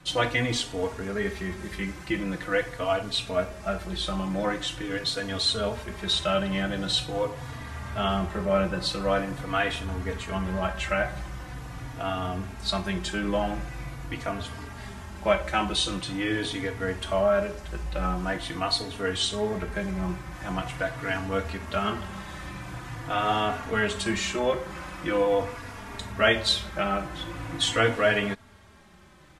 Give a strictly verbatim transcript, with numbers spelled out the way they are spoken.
It's like any sport really, if, you, if you're given the correct guidance by hopefully someone more experienced than yourself, if you're starting out in a sport, um, provided that's the right information, will get you on the right track. Um, something too long becomes quite cumbersome to use, you get very tired, it, it uh, makes your muscles very sore depending on how much background work you've done. Uh, whereas too short, your rates, uh, stroke rating